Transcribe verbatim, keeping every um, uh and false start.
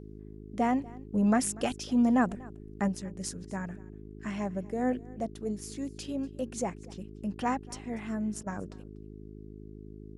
Then we must get him another, answered the Sultana. I have a girl that will suit him exactly, and clapped her hands loudly.